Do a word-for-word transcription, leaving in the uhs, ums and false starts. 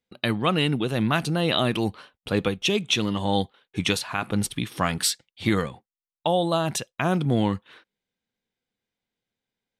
a run-in with a matinee idol played by Jake Gyllenhaal, who just happens to be Frank's hero. All that and more